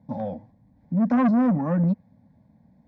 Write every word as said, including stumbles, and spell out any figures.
哦，那到时候我你。